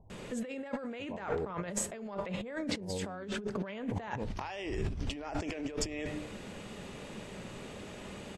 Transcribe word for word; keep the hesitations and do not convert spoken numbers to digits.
As they never made that promise and want the Harringtons charged with grand theft. I do not think I'm guilty.